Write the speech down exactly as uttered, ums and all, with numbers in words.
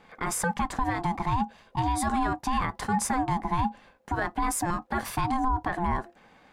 à cent quatre-vingts degrés et les orienter à trente-cinq degrés pour un placement parfait de vos haut-parleurs.